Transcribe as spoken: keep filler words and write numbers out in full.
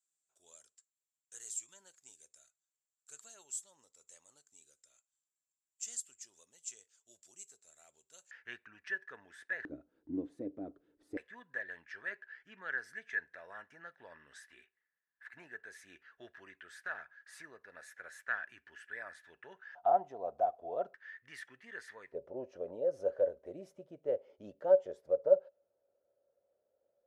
Куърт. Резюме на книгата. Каква е основната тема на книгата? Често чуваме, че упоритата работа е ключът към успеха, но все пак всеки отделен човек има различен талант и наклонности. В книгата си «Упоритостта, силата на страстта и постоянството» Анджела Дакуърт дискутира своите проучвания за характеристиките и качествата